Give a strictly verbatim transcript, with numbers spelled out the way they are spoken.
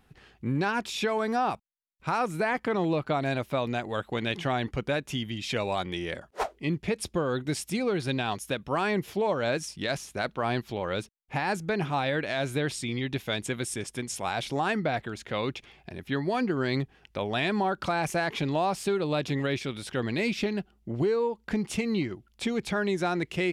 not showing up. How's that going to look on N F L Network when they try and put that T V show on the air? In Pittsburgh, the Steelers announced that Brian Flores, yes, that Brian Flores, has been hired as their senior defensive assistant slash linebackers coach. And if you're wondering, the landmark class action lawsuit alleging racial discrimination will continue. Two attorneys on the case